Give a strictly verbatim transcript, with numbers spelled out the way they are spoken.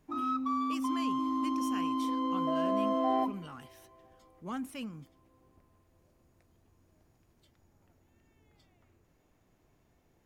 It's me, Linda Sage, on Learning from Life. One thing.